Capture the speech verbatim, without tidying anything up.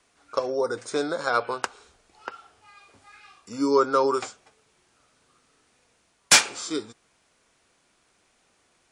Because what will tend to happen, you will notice shit.